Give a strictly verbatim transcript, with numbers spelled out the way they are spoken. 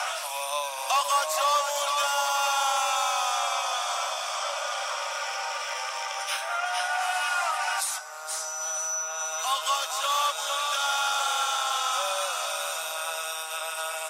آقا جا موندم. آقا جا موندم.